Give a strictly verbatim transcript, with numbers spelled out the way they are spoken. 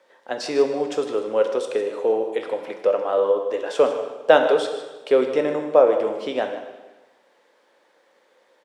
Han sido muchos los muertos que dejó el conflicto armado de la zona, tantos que hoy tienen un pabellón gigante